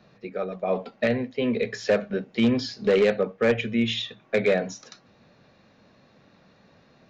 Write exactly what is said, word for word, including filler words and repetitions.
Skeptical about anything except the things they have a prejudice against.